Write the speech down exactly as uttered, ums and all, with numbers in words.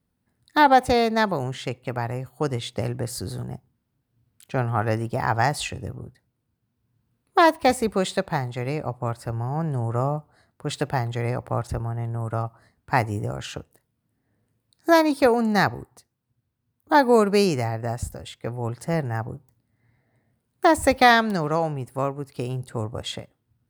البته نه به اون شکل که برای خودش دل بسوزونه. چون حالا دیگه عوض شده بود. بعد کسی پشت پنجره آپارتمان نورا پشت پنجره آپارتمان نورا پدیدار شد. زنی که اون نبود و گربه‌ای در دست داشت که ولتر نبود. دست کم نورا امیدوار بود که این طور باشه.